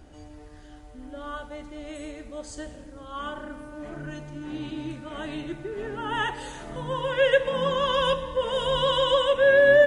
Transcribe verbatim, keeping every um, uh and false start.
La vedevo serrar furtiva il piè al papà.